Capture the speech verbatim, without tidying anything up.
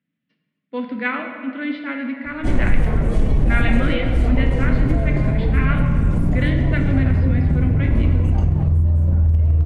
Portugal entrou em estado de calamidade. Na Alemanha, onde a taxa de infecção está alta, grandes aglomerações foram proibidas.